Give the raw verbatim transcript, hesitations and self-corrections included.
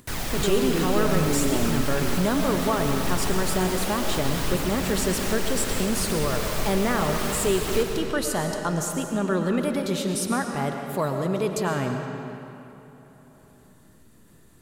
The J D Power ranks Sleep Number number one in customer satisfaction with mattresses purchased in-store. And now, save fifty percent on the Sleep Number limited edition smart bed for a limited time.